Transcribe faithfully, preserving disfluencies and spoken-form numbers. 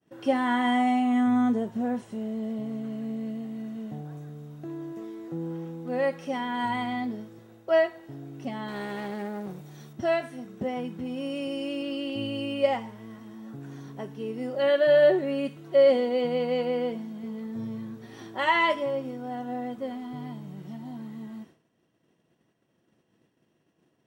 Kinda perfect. We're kinda, we're kinda perfect, baby. Yeah. I give you everything. I give you everything.